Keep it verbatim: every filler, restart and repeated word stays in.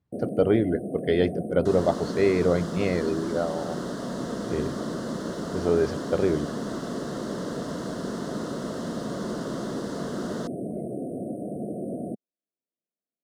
Está terrible, porque ahí hay temperaturas bajo cero, hay nieve, digamos. eh, Eso debe ser terrible.